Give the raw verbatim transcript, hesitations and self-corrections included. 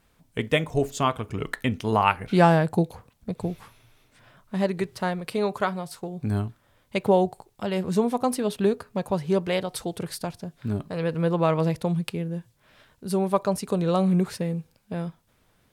Ik denk hoofdzakelijk leuk, in het lager. Ja, ja, ik ook. Ik ook. I had a good time. Ik ging ook graag naar school. Ja. Ik wou ook... Allee, zomervakantie was leuk, maar ik was heel blij dat school terug startte. Ja. En met de middelbare was echt omgekeerde. De zomervakantie kon niet lang genoeg zijn. Ja.